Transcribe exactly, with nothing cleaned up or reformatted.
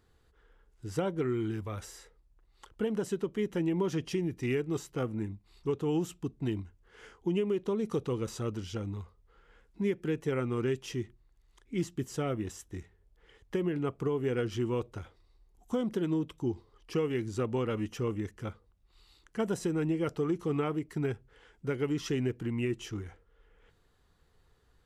Zagrli li vas? Premda se to pitanje može činiti jednostavnim, gotovo usputnim, u njemu je toliko toga sadržano. Nije pretjerano reći ispit savjesti, temeljna provjera života. U kojem trenutku čovjek zaboravi čovjeka? Kada se na njega toliko navikne da ga više i ne primjećuje?